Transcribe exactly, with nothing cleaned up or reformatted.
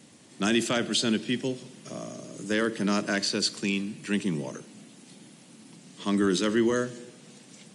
ninety-five percent of people uh, there cannot access clean drinking water. Hunger is everywhere.